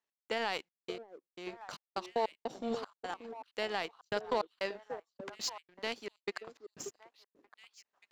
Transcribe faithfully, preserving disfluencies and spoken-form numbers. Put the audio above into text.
then like they, they the whole hoo-ha, then like the two of them then he become